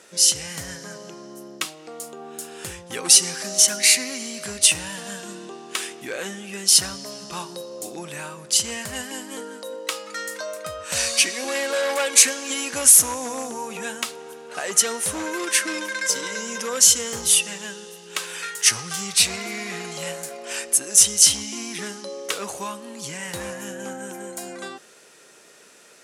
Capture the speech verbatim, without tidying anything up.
有些很像是一个圈，远远相抱不了间，只为了完成一个夙愿，还将付出几多鲜血，忠义直言，自欺欺人的谎言。